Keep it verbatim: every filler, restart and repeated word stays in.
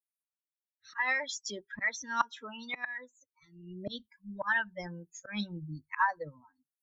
hires two personal trainers and make one of them train the other one.